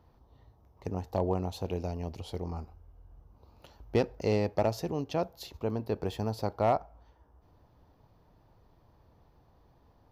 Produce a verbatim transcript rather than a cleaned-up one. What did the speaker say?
que no está bueno hacerle daño a otro ser humano. Bien, eh, para hacer un chat simplemente presionas acá